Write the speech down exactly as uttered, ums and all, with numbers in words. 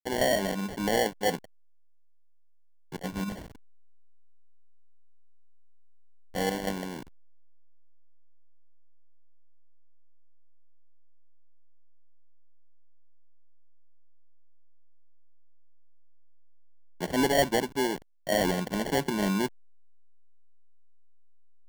مثلا بقى برضه